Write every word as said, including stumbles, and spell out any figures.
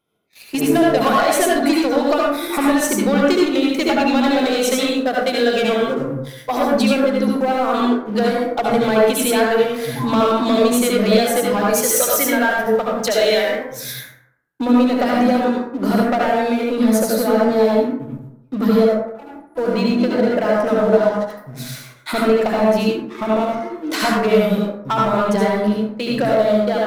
इतना दवा ऐसा दुखित होकर हम से बोलते भी नहीं थे, बाकी मन में ऐसे ही करते लगे हम लोग। बहुत जीवन में दुख हुआ, हम गए अपने मायके से आ गए, मम्मी से, भैया से, भाभी से, सबसे नाराज होकर हम चले आए। मम्मी ने कहा दिया घर पर आए, मैं यहाँ ससुराल में आई, भैया और दीदी के घर प्रार्थना हो रहा। हमने कहा जी हम थक गए हैं, अब हम जाएंगे, ठीक कर रहे हैं क्या